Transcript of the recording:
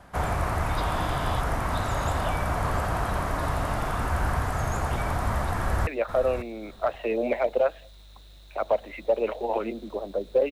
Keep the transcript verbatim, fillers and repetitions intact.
Viajaron hace un mes atrás a participar de los Juegos Olímpicos en Taipei.